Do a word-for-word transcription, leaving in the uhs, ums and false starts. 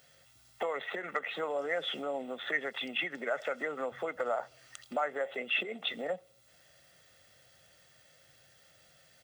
torcendo para que São Lourenço não, não seja atingido, graças a Deus não foi pela mais essa enchente, né?